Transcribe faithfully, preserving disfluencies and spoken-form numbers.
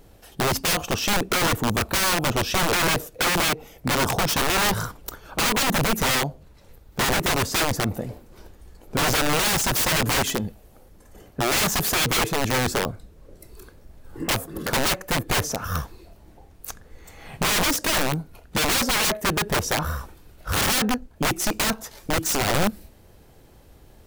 למספר שלושים אלף ובקר, ו-שלושים אלף אלה מרכוש המלך. I'll go into detail, but I think they're saying something. There was a massive celebration, a massive celebration in Jerusalem of collective Pesach. Now this king, they resurrected the Pesach, Chag Yetziat Mitzrayim,